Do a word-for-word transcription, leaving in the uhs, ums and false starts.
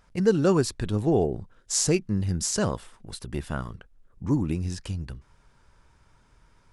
In the lowest pit of all, Satan himself was to be found, ruling his kingdom.